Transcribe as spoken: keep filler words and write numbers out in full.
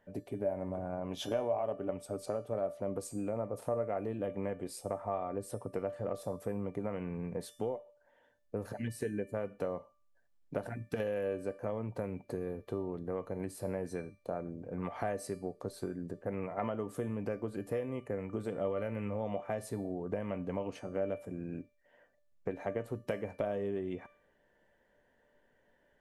قد كده انا ما مش غاوي عربي لا مسلسلات ولا افلام، بس اللي انا بتفرج عليه الاجنبي الصراحه. لسه كنت داخل اصلا فيلم كده من اسبوع، الخميس اللي فات ده. دخلت ذا كاونتنت تو، اللي هو كان لسه نازل بتاع المحاسب، والقصة اللي كان عملوا فيلم ده جزء تاني. كان الجزء الأولاني إن هو محاسب ودايما دماغه شغالة في ال... في الحاجات، واتجه بقى